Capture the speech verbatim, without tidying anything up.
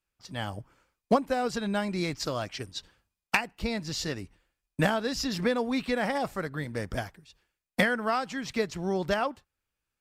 now, one thousand ninety-eight selections at Kansas City. Now, this has been a week and a half for the Green Bay Packers. Aaron Rodgers gets ruled out.